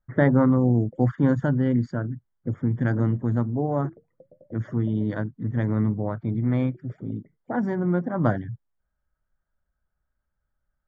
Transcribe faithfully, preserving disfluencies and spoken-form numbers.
pegando confiança dele, sabe? Eu fui entregando coisa boa, eu fui a- entregando um bom atendimento, fui fazendo o meu trabalho.